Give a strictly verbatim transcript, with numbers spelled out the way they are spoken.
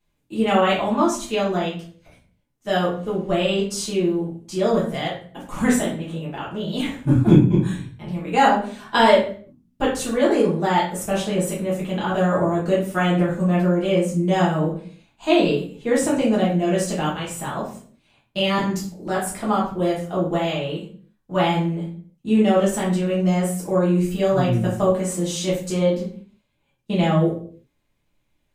you know, I almost feel like the the way to deal with it, of course I'm thinking about me, and here we go, uh, but to really let, especially a significant other or a good friend or whomever it is, know, hey, here's something that I've noticed about myself, and let's come up with a way when you notice I'm doing this or you feel like mm. the focus has shifted, you know,